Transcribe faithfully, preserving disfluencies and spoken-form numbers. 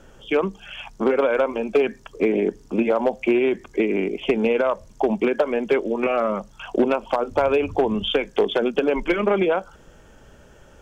verdaderamente eh, digamos que eh, genera completamente una una falta del concepto. O sea, el teleempleo en realidad